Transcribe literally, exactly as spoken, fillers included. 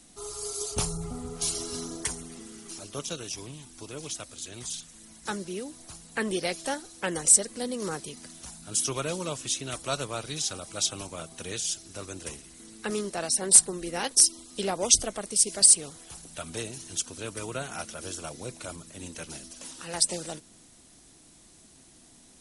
El dotze de juny podreu estar presents en viu, en directe, en el Cercle Enigmàtic. Ens trobareu a l'oficina Pla de Barris a la plaça Nova tres del Vendrell, amb interessants convidats i la vostra participació. També ens podreu veure a través de la webcam en internet. A les deu del